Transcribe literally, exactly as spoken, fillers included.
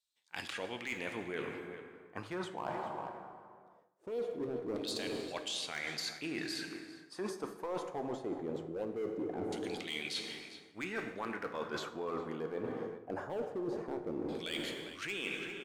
and probably never will. And here's why. First, we have to understand what science is. Since the first Homo sapiens wandered the African plains, we have wondered about this world we live in and how things happen. Like rain,